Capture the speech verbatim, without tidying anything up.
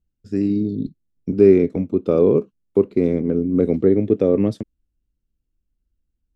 Sí, de computador, porque me, me compré el computador no hace